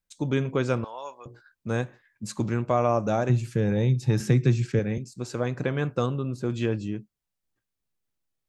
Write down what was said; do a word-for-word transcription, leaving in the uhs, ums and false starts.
descobrindo coisa nova, né? Descobrindo paladares diferentes, receitas diferentes, você vai incrementando no seu dia a dia.